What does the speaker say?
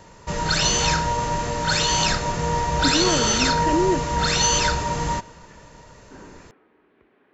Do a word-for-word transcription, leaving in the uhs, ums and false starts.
Джой, наконец-то!